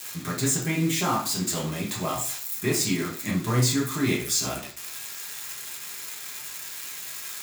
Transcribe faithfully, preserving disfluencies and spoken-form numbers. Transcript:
in participating shops until May twelfth. This year, embrace your creative side.